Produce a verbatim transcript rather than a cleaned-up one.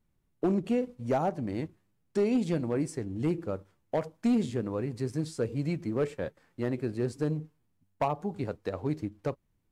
उनके याद में तेईस जनवरी से लेकर और तीस जनवरी जिस दिन शहीदी दिवस है, यानी कि जिस दिन बापू की हत्या हुई थी, तब